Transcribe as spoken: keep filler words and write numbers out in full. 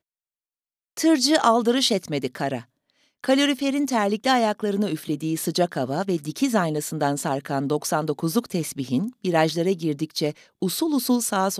Tırcı aldırış etmedi kara. Kaloriferin terlikli ayaklarına üflediği sıcak hava ve dikiz aynasından sarkan doksan dokuzluk tesbihin virajlara girdikçe usul usul sağa sola